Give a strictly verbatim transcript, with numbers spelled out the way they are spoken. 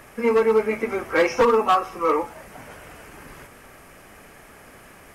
ఎవరెవరినైతే మీరు క్రైస్తవులుగా మారుస్తున్నారో